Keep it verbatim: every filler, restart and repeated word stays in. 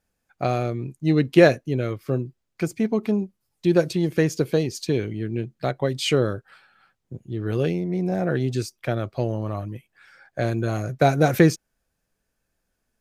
um, you would get, you know, from, because people can do that to you face to face too. You're not quite sure. You really mean that? Or are you just kind of pulling one on me? And uh, that, that face